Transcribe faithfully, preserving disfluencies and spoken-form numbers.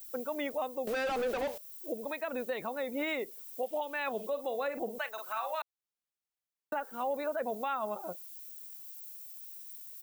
มันก็มีความสุขในระดับนึงแต่ว่าผมก็ไม่กล้าปฏิเสธเขาไงพี่เพราะพ่อแม่ผมก็บอกว่าให้ผมแต่งกับเขาอะรักเขาพี่เข้าใจผมบ้างวะ